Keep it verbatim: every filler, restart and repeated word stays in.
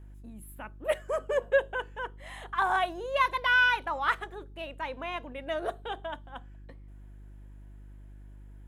อีสัตว์เออเหี้ยก็ได้แต่ว่าคือเกรงใจแม่กูนิดนึง